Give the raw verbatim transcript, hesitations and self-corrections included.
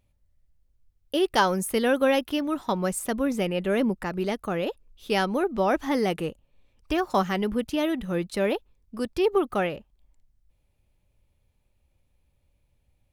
এই কাউন্সেলৰগৰাকীয়ে মোৰ সমস্যাবোৰ যেনেদৰে মোকাবিলা কৰে সেয়া মোৰ বৰ ভাল লাগে। তেওঁ সহানুভূতি আৰু ধৈৰ্য্যৰে গোটেইবোৰ কৰে।